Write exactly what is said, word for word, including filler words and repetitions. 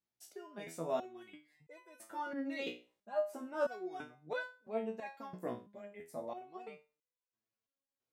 still makes a lot of money. If it's Connor Nate, that's another one. What? Where did that come from? But it's a lot of money.